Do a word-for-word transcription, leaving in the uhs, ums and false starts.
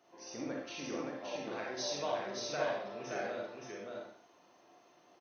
行稳致远，我还是希望在同学们同学们